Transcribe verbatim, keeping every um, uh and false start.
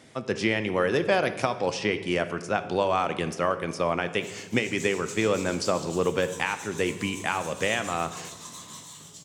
month of January, they've had a couple shaky efforts. That blowout against Arkansas, and I think maybe they were feeling themselves a little bit after they beat Alabama.